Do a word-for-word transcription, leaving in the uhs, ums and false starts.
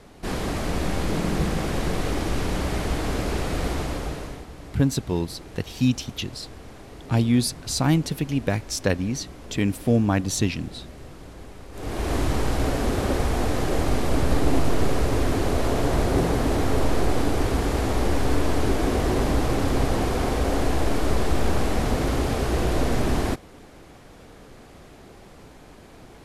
Principles that he teaches. I use scientifically backed studies to inform my decisions.